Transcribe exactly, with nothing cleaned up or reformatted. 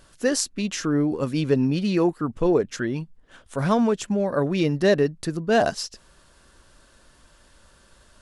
this be true of even mediocre poetry, for how much more are we indebted to the best?